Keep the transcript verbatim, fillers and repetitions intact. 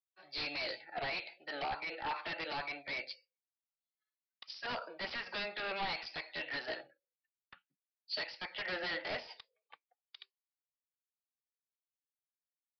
Gmail, right? The login after the login page. So this is going to be my expected result. So expected result is